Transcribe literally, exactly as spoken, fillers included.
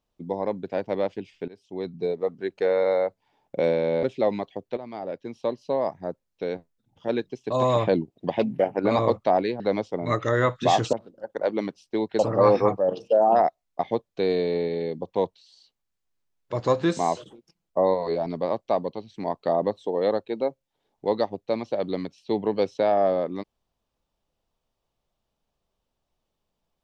البهارات بتاعتها بقى فلفل اسود، بابريكا. آه، عارف لو ما تحط لها معلقتين صلصه هتخلي التست بتاعها اه حلو. وبحب ان انا اه احط عليها ده ما مثلا جربتش بعشها في الاخر قبل ما تستوي كده بحوالي بصراحة. ربع ساعه، احط آه، بطاطس مع بطاطس. الصوص. اه يعني بقطع بطاطس مكعبات صغيره كده، واجي احطها مثلا قبل ما تستوي بربع ساعه